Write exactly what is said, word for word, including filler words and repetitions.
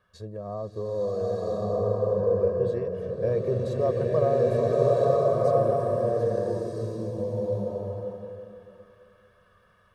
Segnato e così, eh, che si doveva preparare il fatto